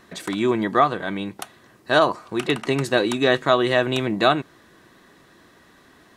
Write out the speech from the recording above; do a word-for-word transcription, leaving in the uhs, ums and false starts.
It's for you and your brother. I mean, hell, we did things that you guys probably haven't even done.